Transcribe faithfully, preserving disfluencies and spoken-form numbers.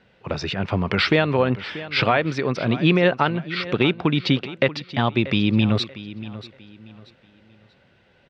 oder sich einfach mal beschweren wollen, schreiben Sie uns eine E-Mail an spreepolitik at r b b